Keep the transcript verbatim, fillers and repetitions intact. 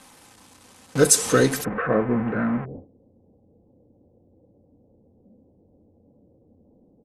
Let's break the problem down.